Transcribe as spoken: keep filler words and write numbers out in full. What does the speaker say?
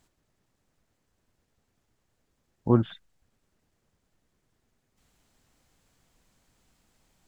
قول.